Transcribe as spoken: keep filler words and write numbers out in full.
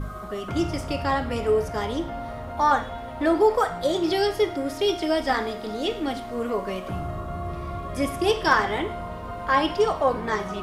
हो गई थी, जिसके कारण बेरोजगारी और लोगों को एक जगह से दूसरी जगह जाने के लिए मजबूर हो गए थे, जिसके कारण आईटी ऑर्गेनाइजेशन